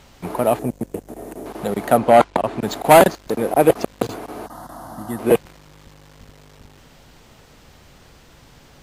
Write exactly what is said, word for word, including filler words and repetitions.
quite often, you know, we come past, often it's quiet, and at other times you get the